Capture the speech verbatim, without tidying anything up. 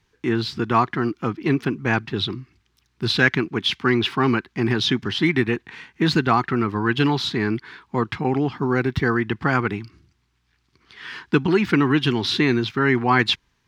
is the doctrine of infant baptism. The second, which springs from it and has superseded it, is the doctrine of original sin or total hereditary depravity. The belief in original sin is very widespread